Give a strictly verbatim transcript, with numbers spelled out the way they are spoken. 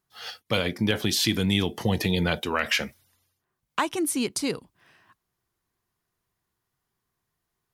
but I can definitely see the needle pointing in that direction. I can see it too.